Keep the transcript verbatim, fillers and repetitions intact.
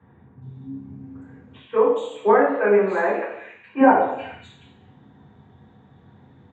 So, what is selling like? Yeah,